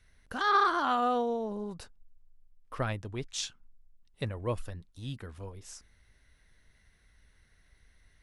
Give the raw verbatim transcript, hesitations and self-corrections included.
"Cold!" cried the witch, in a rough and eager voice.